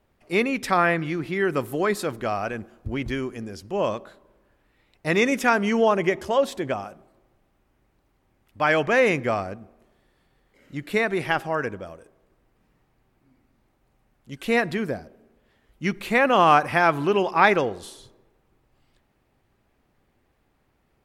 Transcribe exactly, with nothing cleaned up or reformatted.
Anytime you hear the voice of God, and we do in this book, and anytime you want to get close to God by obeying God, you can't be half-hearted about it. You can't do that. You cannot have little idols